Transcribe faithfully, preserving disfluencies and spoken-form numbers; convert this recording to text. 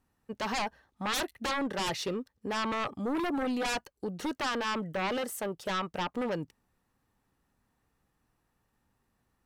मार्क्डौन् राशिं नाम मूलमूल्यात् उद्धृतानां डालर् संख्यां प्राप्नुवन्ति।